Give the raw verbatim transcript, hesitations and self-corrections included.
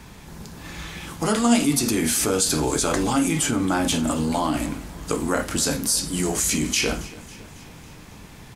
What I'd like you to do first of all is I'd like you to imagine a line that represents your future.